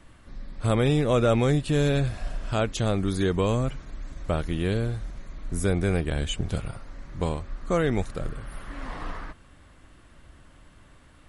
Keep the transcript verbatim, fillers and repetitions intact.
همه این آدمایی که هر چند روز یه بار بقیه زنده نگهش میدارن با کارهای مختلف.